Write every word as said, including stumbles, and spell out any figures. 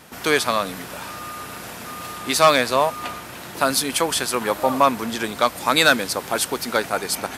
도의 상황입니다. 이 상황에서 단순히 초급샷으로 몇 번만 문지르니까 광이 나면서 발수 코팅까지 다 됐습니다.